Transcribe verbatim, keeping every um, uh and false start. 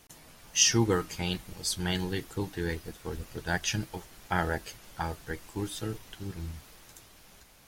Sugar cane was mainly cultivated for the production of arrack, a precursor to rum.